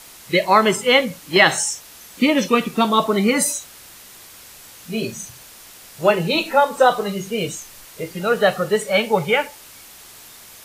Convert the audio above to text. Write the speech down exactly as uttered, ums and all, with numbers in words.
The arm is in. Yes. Peter is going to come up on his knees. When he comes up on his knees, if you notice that from this angle here,